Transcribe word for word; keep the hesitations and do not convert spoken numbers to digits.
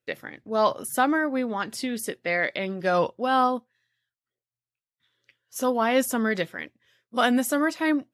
different. Well, summer, we want to sit there and go, well, so why is summer different? Well, in the summertime,